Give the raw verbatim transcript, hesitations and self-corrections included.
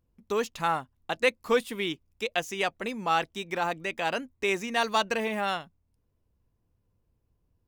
ਤੁਸ਼ਟ ਹਾਂ ਅਤੇ ਖੁਸ਼ ਵੀ ਕਿ ਅਸੀਂ ਆਪਣੀ ਮਾਰਕੀ ਗ੍ਰਾਹਕ ਦੇ ਕਾਰਨ ਤੇਜ਼ੀ ਨਾਲ ਵਧ ਰਹੇ ਹਾਂ।